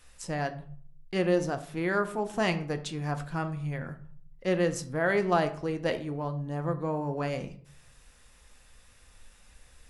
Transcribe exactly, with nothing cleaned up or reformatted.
said, "It is a fearful thing that you have come here. It is very likely that you will never go away."